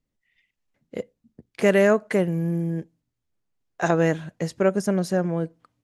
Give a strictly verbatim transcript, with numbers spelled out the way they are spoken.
Eh, Creo que, n- a ver, espero que esto no sea muy